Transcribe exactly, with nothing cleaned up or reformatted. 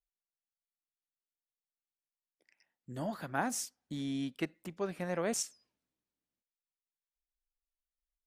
No, jamás. ¿Y qué tipo de género es?